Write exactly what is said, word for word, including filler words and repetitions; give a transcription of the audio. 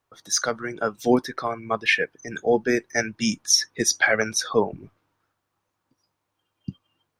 of discovering a Vorticon mothership in orbit and beats his parents home.